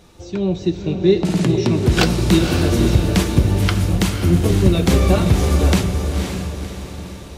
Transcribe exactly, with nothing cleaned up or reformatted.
Si on s'est trompé, on change de place et on passe ici. Une fois qu'on a fait ça,